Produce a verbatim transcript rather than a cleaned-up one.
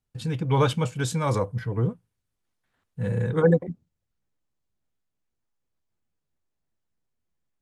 içindeki dolaşma süresini azaltmış oluyor. Ee, öyle